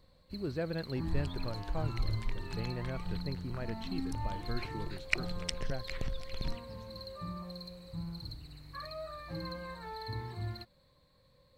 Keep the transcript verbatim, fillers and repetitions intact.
He was evidently bent upon conquest, and vain enough to think he might achieve it by virtue of his personal attractions.